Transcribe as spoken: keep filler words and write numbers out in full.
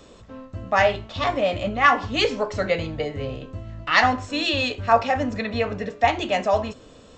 by Kevin, and now his rooks are getting busy. I don't see how Kevin's going to be able to defend against all these